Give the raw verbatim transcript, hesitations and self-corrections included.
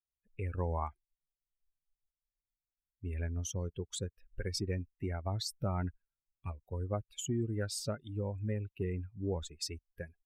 eroa. Mielenosoitukset presidenttiä vastaan alkoivat Syyriassa jo melkein vuosi sitten.